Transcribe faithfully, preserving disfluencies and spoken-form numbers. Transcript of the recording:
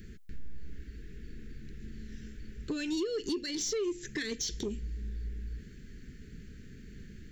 Понью и большие скачки.